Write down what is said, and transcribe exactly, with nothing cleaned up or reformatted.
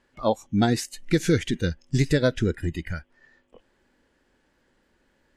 auch meist gefürchteter Literaturkritiker.